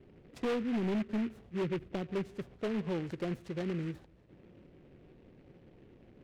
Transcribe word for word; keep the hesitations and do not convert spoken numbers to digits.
Children and infants, you have established a stronghold against your enemies.